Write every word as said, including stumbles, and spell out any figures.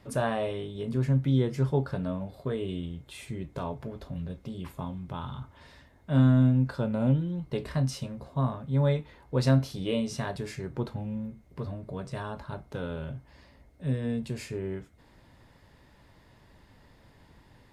在研究生毕业之后可能会去到不同的地方吧，嗯，可能得看情况，因为我想体验一下，就是不同不同国家它的，嗯，就是